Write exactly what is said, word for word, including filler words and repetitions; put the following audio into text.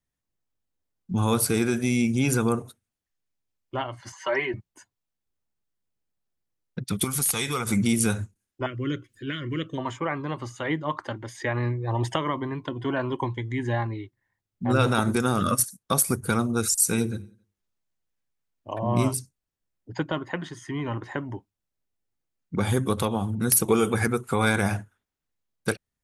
ما هو السيدة دي جيزة برضه. لا، في الصعيد. انت بتقول في الصعيد ولا في الجيزة؟ لا بقول لك، لا انا بقول لك هو مشهور عندنا في الصعيد اكتر، بس يعني انا مستغرب ان انت بتقول عندكم في الجيزه يعني. لا، ده عندكم. عندنا اصل اصل الكلام ده في السيدة، في اه. الجيزة. بس انت ما بتحبش السمين ولا بتحبه؟ بحبه طبعا، لسه بقول لك بحب الكوارع.